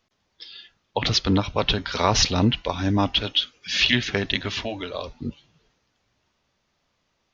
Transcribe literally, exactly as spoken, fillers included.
Auch das benachbarte Grasland beheimatet vielfältige Vogelarten.